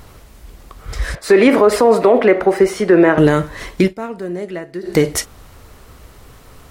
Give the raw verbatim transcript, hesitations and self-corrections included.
Ce livre recense donc les prophéties de Merlin. Il parle d'un aigle à deux têtes.